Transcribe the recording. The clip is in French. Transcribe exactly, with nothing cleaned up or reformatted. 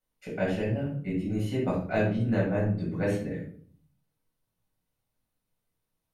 H N est initié par Abhi Naaman de Breslev.